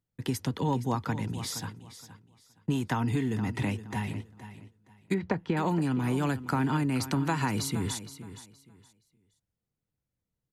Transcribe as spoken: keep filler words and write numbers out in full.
Arkistot Åbo Akademissa. Niitä on hyllymetreittäin. Yhtäkkiä ongelma ei olekaan aineiston vähäisyys.